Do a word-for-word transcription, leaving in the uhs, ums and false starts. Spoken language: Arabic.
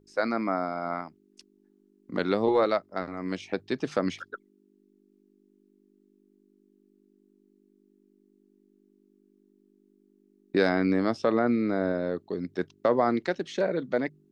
بس انا ما ما اللي هو لا انا مش حتتي فمش. يعني مثلا آه، كنت طبعا كاتب شعر البنات